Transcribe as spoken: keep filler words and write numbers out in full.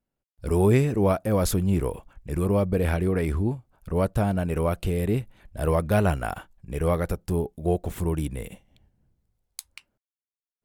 Rũĩ rwa Ewaso Nyiro nĩruo rwa mbere harĩ ũraihu, rwa Tana nĩ rwa kerĩ, na rwa Galana nĩ rwa gatatũ gũkũ bũrũri-inĩ.